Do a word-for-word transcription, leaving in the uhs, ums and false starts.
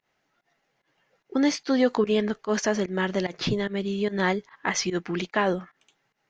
Un estudio cubriendo costas del mar de la China Meridional ha sido publicado.